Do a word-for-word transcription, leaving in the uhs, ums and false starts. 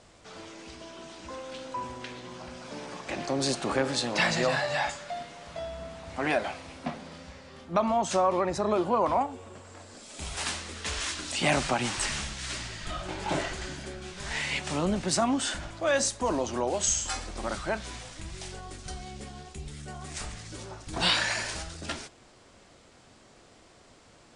Que entonces tu jefe se volvió... Ya, ya, ya, ya. Olvídalo. Vamos a organizarlo del juego, ¿no? Fiero, pariente. ¿Y por dónde empezamos? Pues por los globos. Te toca recoger.